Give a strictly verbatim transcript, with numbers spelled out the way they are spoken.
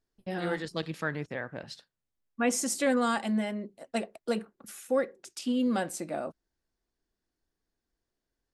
Yeah. You were just looking for a new therapist. My sister-in-law, and then like like fourteen months ago,